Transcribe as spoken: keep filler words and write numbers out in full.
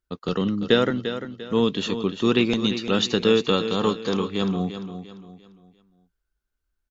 aga Rundbjarn, loodus- ja kultuurigennid, lastetöötajate arutelu ja muu.